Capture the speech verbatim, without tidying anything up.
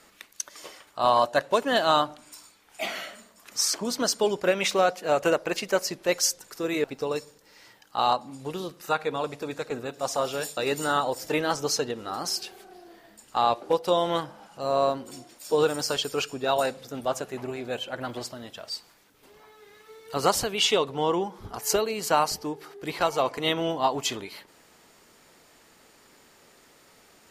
A, tak poďme a skúsme spolu premýšľať, a teda prečítať si text, ktorý je v kapitole. A budú to také, mali by to byť také dve pasáže. Jedna od trinásť do sedemnásť. A potom uh, pozrieme sa ešte trošku ďalej, ten dvadsiaty druhý verš, ak nám zostane čas. A zase vyšiel k moru a celý zástup prichádzal k nemu a učil ich.